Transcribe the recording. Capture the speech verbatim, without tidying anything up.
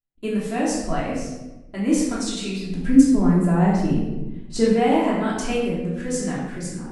In the first place, and this constituted the principal anxiety, Javert had not taken the prisoner prisoner.